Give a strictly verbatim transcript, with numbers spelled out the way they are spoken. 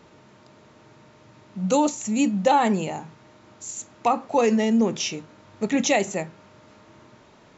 До свидания. Спокойной ночи. Выключайся.